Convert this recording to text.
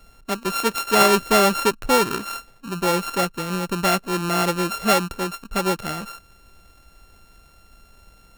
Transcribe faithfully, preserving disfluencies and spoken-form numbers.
at the Sixth Valley Fellowship quarters, the boy struck in with a backward nod of his head towards the public house.